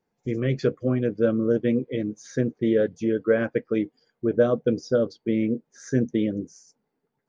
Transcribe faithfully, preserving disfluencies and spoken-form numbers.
He makes a point of them living in Scythia geographically without themselves being Scythians.